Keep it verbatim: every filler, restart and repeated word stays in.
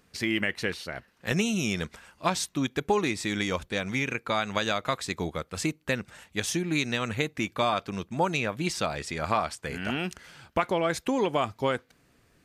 Siimeksessä. Niin, astuitte poliisiylijohtajan virkaan vajaa kaksi kuukautta sitten ja syliinne on heti kaatunut monia visaisia haasteita. Mm. Pakolaistulva koet...